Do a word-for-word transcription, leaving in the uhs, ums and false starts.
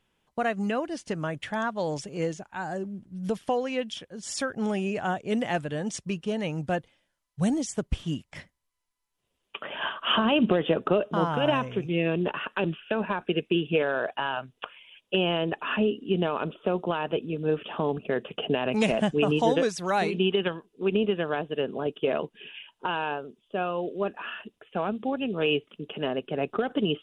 What I've noticed in my travels is uh, the foliage certainly uh, in evidence beginning, but when is the peak? Hi, Bridget. Good, well, Hi. Good afternoon. I'm so happy to be here. Um, and I, you know, I'm so glad that you moved home here to Connecticut. We needed home a, is right. We needed a we needed a resident like you. Um, so what? So I'm born and raised in Connecticut. I grew up in East